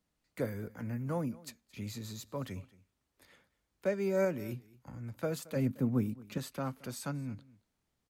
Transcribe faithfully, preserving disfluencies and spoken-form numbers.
go and anoint Jesus' body. Very early, on the first day of the week, just after sunrise,